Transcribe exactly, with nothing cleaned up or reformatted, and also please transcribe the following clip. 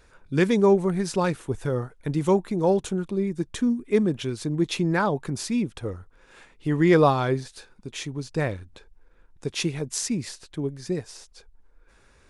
living over his life with her and evoking alternately the two images in which he now conceived her, he realized that she was dead, that she had ceased to exist.